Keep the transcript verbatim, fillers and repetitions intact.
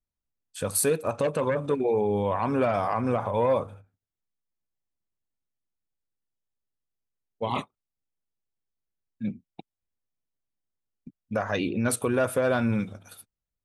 شخصية قطاطة برضو عاملة عاملة حوار. وع- ده حقيقي، الناس كلها فعلا